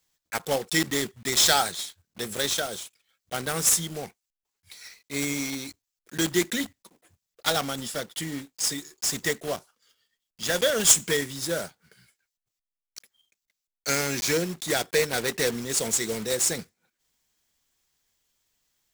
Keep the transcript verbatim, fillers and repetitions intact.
apporter des, des charges, des vraies charges, pendant six mois. Et le déclic à la manufacture, c'était quoi? J'avais un superviseur, un jeune qui à peine avait terminé son secondaire cinq.